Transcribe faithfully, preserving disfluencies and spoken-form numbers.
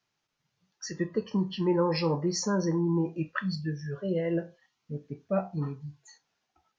Cette technique mélangeant dessins animés et prises de vue réelles n'était pas inédite.